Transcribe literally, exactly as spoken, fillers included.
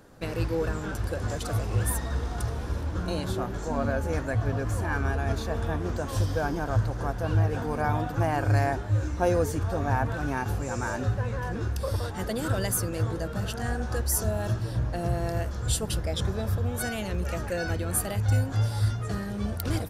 merry-go-round körtöst az egész. És akkor az érdeklődők számára esetleg mutassuk be a nyaratokat, a merry-go-round merre hajózik tovább a nyár folyamán. Hát a nyáron leszünk még Budapesten többször, sok-sok esküvőn fogunk zenélni, amiket nagyon szeretünk. Merre